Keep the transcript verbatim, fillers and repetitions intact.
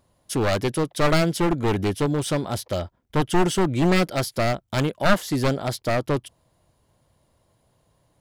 सुवातेचो चडांत चड गर्देचो मोसम आसता तो चडसो गिमांत आसता आनी ऑफ सिझन आसता तो